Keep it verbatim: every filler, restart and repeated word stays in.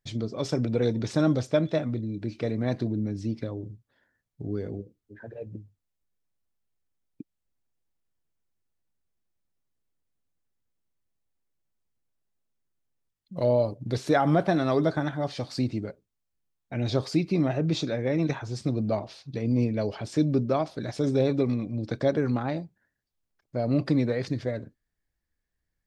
مش بتأثر بالدرجة دي، بس انا بستمتع بال- بالكلمات وبالمزيكا و... و... والحاجات دي. اه بس عامة انا اقول لك انا حاجة في شخصيتي بقى. انا شخصيتي ما بحبش الاغاني اللي حسسني بالضعف، لاني لو حسيت بالضعف الاحساس ده هيفضل م- متكرر معايا، فممكن يضعفني فعلا.